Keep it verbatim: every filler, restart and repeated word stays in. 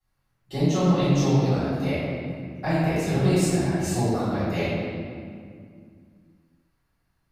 現状の延長ではなくて、あえてゼロベースから理想を考えて、